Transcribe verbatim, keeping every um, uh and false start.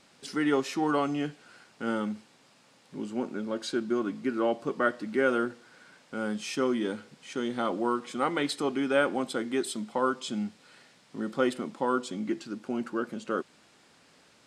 this video short on you. Um, I was wanting to, like I said, be able to get it all put back together uh, and show you show you how it works. And I may still do that once I get some parts and replacement parts and get to the point where I can start